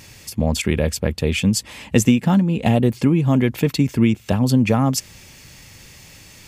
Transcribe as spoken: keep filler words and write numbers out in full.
Wall Street expectations as the economy added three hundred fifty-three thousand jobs